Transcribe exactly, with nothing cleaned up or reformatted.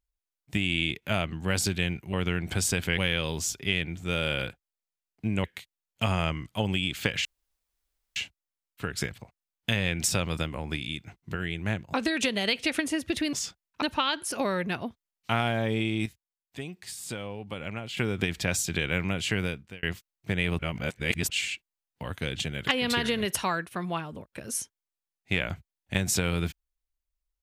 the um, resident northern Pacific whales in the North um, only eat fish, for example. And some of them only eat marine mammals. Are there genetic differences between the pods or no? I think so, but I'm not sure that they've tested it. I'm not sure that they've been able to method orca genetic I material. Imagine it's hard from wild orcas. Yeah. And so the